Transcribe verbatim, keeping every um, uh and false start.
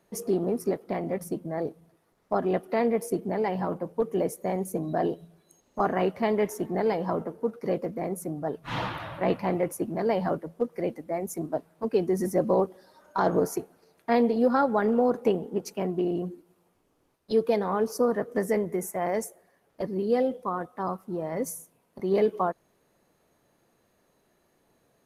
S T means left-handed signal. For left-handed signal, I have to put less than symbol. For right-handed signal, I have to put greater than symbol. Right-handed signal, I have to put greater than symbol. Okay, this is about R O C. And you have one more thing which can be, you can also represent this as a real part of S, real part